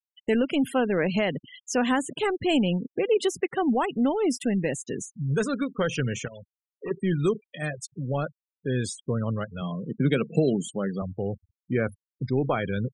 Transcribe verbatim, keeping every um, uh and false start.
They're looking further ahead. So has campaigning really just become white noise to investors? That's a good question, Michelle. If you look at what is going on right now, if you look at the polls, for example, you have Joe Biden